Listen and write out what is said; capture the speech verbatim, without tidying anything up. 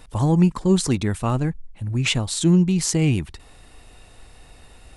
Follow me closely, dear father, and we shall soon be saved."